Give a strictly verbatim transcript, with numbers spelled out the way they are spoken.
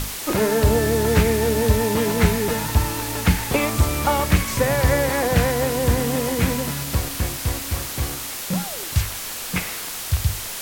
It's absurd.